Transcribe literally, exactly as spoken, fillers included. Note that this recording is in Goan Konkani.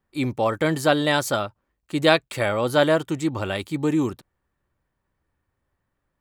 इम्पोर्टंट जाल्लें आसा कित्याक खेळ्ळो जाल्यार तुजी भलायकी बरी उरता.